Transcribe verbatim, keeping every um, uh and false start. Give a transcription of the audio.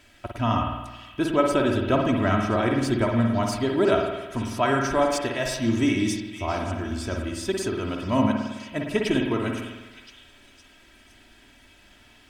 dot com. This website is a dumping ground for items the government wants to get rid of, from fire trucks to S U Vs, five hundred seventy-six of them at the moment, and kitchen equipment.